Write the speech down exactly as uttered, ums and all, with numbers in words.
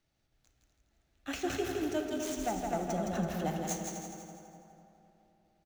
Allwch chi ffindo disbeddiad yn y pamfflet?